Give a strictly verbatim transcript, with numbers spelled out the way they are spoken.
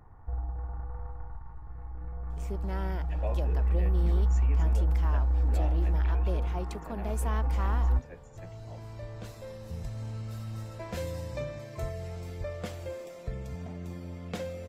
คืบหน้าเกี่ยวกับเรื่องนี้ทางทีมข่าวจะรีบมาอัปเดตให้ทุกคนได้ทราบค่ะ